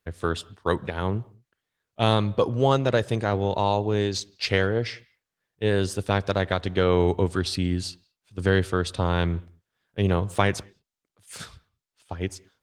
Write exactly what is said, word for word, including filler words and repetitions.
I first wrote down. Um, but one that I think I will always cherish is the fact that I got to go overseas for the very first time. You know, fights, fights,